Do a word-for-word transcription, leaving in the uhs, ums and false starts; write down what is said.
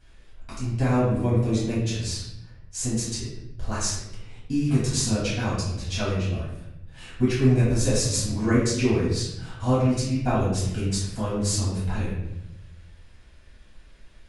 Endowed with one of those natures, sensitive, plastic, eager to search out and to challenge life, which bring their possessors some great joys, hardly to be balanced against the final sum of pain.